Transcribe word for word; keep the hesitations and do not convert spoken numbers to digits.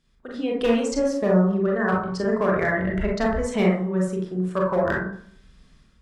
When he had gazed his fill, he went out into the courtyard and picked up his hen who was seeking for corn.